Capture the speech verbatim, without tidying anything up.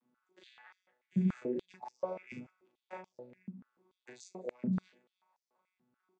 Il faut du courage.